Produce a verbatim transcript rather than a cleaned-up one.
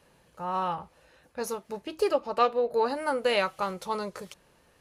그래서 뭐 피티도 받아보고 했는데 약간 저는 그